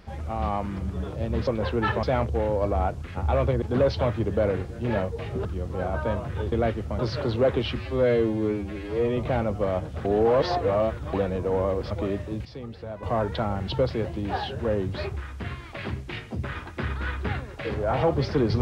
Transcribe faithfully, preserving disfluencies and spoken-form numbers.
Um, and it's something that's really fun. Sample a lot. I don't think the less funky, the better, you know. Yeah, I think they like it funky. Because records you play with any kind of a force uh, in it or something, it, it seems to have a harder time, especially at these raves. I hope it's to this